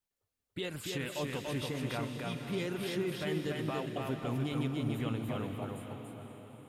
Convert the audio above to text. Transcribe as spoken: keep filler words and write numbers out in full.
Pierwszy oto przysięgam i pierwszy będę dbał o wypełnienie umówionych warunków.